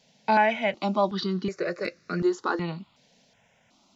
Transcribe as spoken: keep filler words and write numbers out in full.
I had ample opportunities to attack on this partner.